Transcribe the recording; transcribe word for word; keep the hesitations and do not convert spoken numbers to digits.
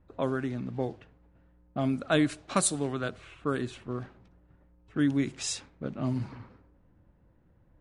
already in the boat. Um, I've puzzled over that phrase for three weeks, but um,